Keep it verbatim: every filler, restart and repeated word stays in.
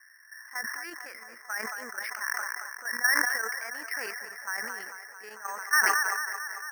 Had three kittens find English cat, but none showed any trace of the Siamese, being all tabby.